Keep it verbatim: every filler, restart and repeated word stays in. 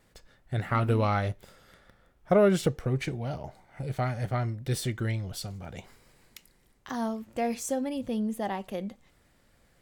and how do I how do I just approach it well if I if I'm disagreeing with somebody? Oh, there's so many things that I could